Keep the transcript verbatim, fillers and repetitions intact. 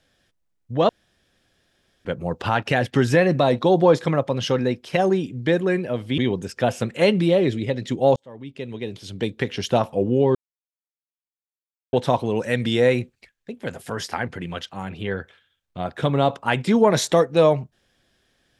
Well, a bit more podcast presented by Go Boys. Coming up on the show today, Kelly Bidlin of V. We will discuss some N B A as we head into All-Star Weekend. We'll get into some big picture stuff, awards. We'll talk a little N B A. I think for the first time pretty much on here. Uh, coming up, I do want to start, though,